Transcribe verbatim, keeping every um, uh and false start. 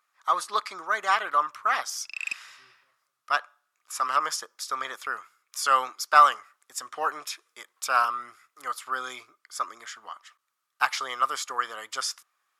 I was looking right at it on press. But somehow missed it. Still made it through. So, spelling. It's important. It, um, you know, it's really something you should watch. Actually, another story that I just